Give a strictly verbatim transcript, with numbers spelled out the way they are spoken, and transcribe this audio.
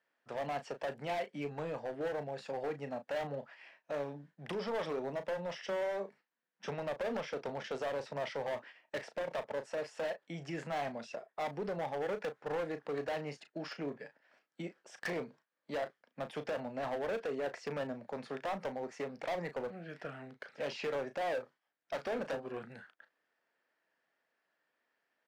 дванадцята дня, і ми говоримо сьогодні на тему е, дуже важливу, напевно, що... Чому напевно, що? Тому що зараз у нашого експерта про це все і дізнаємося. А будемо говорити про відповідальність у шлюбі. І з ким, як на цю тему не говорити, як з сімейним консультантом Олексієм Травніковим. Вітаю. Я щиро вітаю. Актуальна тема?